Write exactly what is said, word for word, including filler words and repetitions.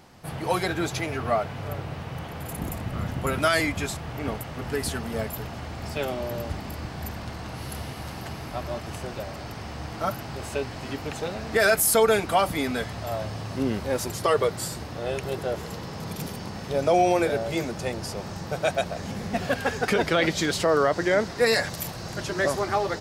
All you gotta do is change your rod. Right. But if not, you just, you know, replace your reactor. So, how about the soda? Huh? The soda, did you put soda? Yeah, that's soda and coffee in there. Uh, mm. Yeah, some Starbucks. Uh, with the, yeah, no one wanted uh, to pee in the tank, so. can, can I get you to start her up again? Yeah, yeah. But you makes oh. one hell of a